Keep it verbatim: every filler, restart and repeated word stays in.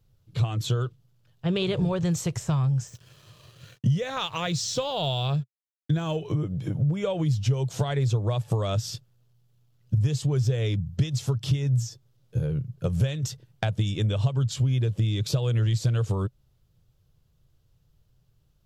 concert. I made it more than six songs. Yeah, I saw. Now, we always joke Fridays are rough for us. This was a Bids for Kids uh, event at the in the Hubbard Suite at the Xcel Energy Center for